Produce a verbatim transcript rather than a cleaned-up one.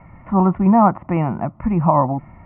So, as we know, it's been a pretty horrible